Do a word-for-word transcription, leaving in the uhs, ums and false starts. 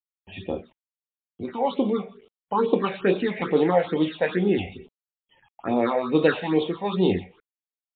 читать. Для того, чтобы просто прочитать текст, я понимаю, что вы читать умеете. А задача немножко сложнее.